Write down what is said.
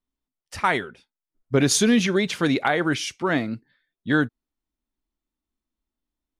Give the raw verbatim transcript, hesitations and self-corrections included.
tired. But as soon as you reach for the Irish Spring, you're